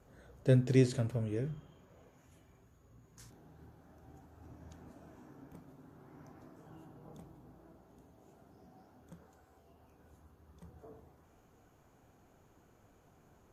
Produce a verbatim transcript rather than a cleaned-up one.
then three is confirmed here.